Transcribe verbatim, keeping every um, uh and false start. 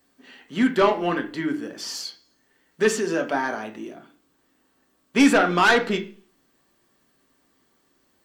You don't want to do this. This is a bad idea. These are my people.